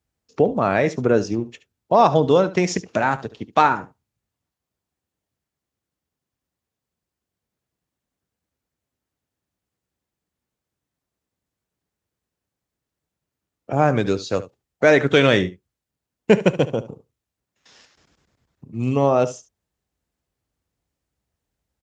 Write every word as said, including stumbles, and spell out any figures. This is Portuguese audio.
Pô, mais pro Brasil. Ó, a Rondônia tem esse prato aqui, pá. Ai, meu Deus do céu. Pera aí que eu tô indo aí. Nossa.